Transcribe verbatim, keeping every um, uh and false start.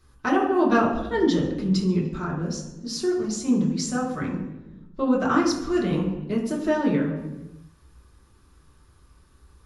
"I don't know about pungent," continued Pybus, who certainly seemed to be suffering, "but with ice pudding it's a failure."